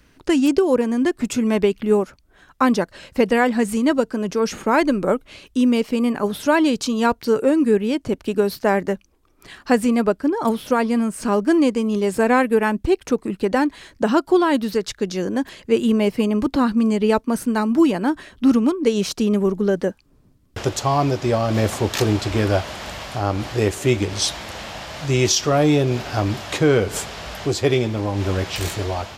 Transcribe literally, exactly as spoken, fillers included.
nokta yedi oranında küçülme bekliyor. Ancak Federal Hazine Bakanı Josh Frydenberg, I M F'nin Avustralya için yaptığı öngörüye tepki gösterdi. Hazine Bakanı, Avustralya'nın salgın nedeniyle zarar gören pek çok ülkeden daha kolay düze çıkacağını ve I M F'nin bu tahminleri yapmasından bu yana durumun değiştiğini vurguladı. The time that the I M F were putting together um, their figures, the Australian um, curve was heading in the wrong direction, if you like.